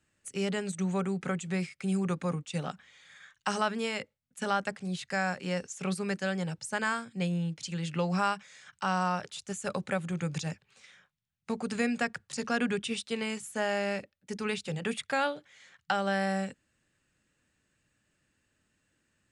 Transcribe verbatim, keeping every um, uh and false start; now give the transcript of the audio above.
jeden z důvodů, proč bych knihu doporučila. A hlavně celá ta knížka je srozumitelně napsaná, není příliš dlouhá a čte se opravdu dobře. Pokud vím, tak překladu do češtiny se titul ještě nedočkal, ale